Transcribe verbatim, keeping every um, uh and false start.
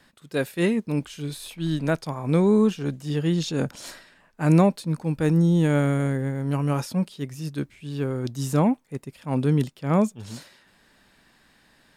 Tout à fait. Donc, je suis Nathan Arnaud. Je dirige euh, à Nantes une compagnie euh, Murmuration qui existe depuis euh, dix ans, qui a été créée en deux mille quinze. Mmh.